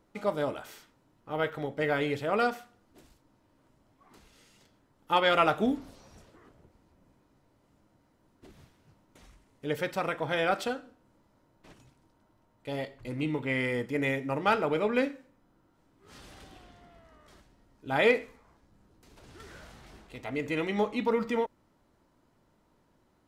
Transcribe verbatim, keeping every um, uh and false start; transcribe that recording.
de Olaf. A ver cómo pega ahí ese Olaf. A ver ahora la Q. El efecto a recoger el hacha, que es el mismo que tiene normal, la W. La E, que también tiene lo mismo. Y por último,